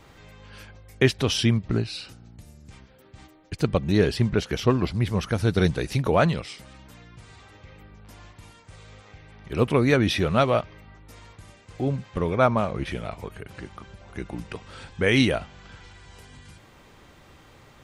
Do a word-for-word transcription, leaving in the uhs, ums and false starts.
Estos simples, esta pandilla de simples que son los mismos que hace treinta y cinco años. El otro día visionaba un programa, o visionaba, qué, qué, qué culto, veía